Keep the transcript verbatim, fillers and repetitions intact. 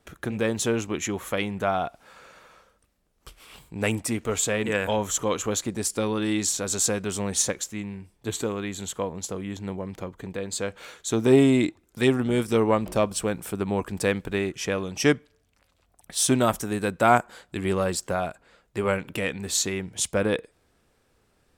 condensers, which you'll find at ninety percent yeah. of Scotch whisky distilleries. As I said, there's only sixteen distilleries in Scotland still using the worm tub condenser. So they they removed their worm tubs, went for the more contemporary shell and tube. Soon after they did that, they realised that they weren't getting the same spirit